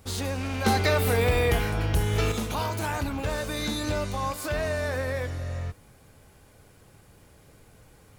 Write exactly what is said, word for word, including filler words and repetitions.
un café, en train de me réveiller le pensée.